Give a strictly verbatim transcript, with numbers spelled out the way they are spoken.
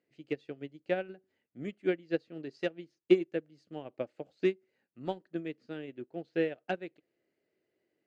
certification médicale, mutualisation des services et établissements à pas forcés, manque de médecins et de concerts avec